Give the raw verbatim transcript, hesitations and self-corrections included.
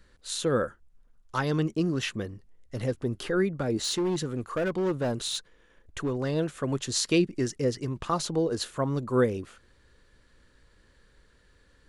Sir, I am an Englishman and have been carried by a series of incredible events to a land from which escape is as impossible as from the grave.